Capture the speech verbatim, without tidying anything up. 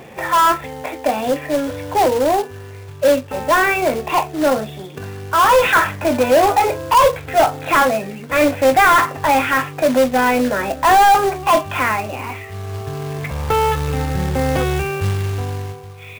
task today from school is design and technology. I have to do an egg drop challenge, and for that I have to design my own egg carrier.